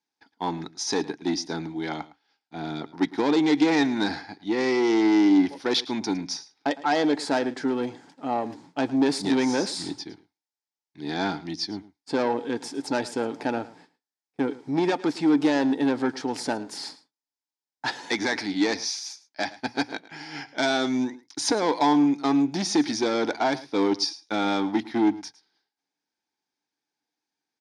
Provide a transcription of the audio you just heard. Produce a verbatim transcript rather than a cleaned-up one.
on said list, and we are uh, recording again. Yay! Fresh content. I, I am excited, truly. Um, I've missed yes, doing this. Me too. Yeah, me too. So it's it's nice to kind of you know, meet up with you again in a virtual sense. Exactly. Yes. um, so on on this episode, I thought uh, we could